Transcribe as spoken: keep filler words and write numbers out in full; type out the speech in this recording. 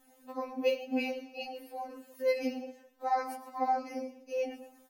Commitment in fulfilling God's calling in